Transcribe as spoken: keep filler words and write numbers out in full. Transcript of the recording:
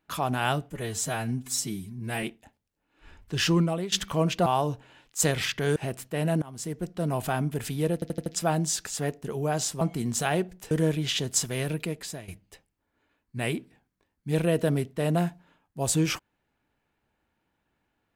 Kanälen präsent sein. Nein. Der Journalist Constant Zerstör hat denen am siebten November vierundzwanzig das Wetter U S-Wand in seibtörerischen Zwerge gesagt. Nein, wir reden mit denen, was sonst